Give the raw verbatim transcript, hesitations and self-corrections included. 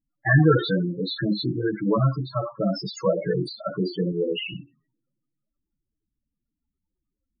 Anderson is considered one of the top classics writers of his generation.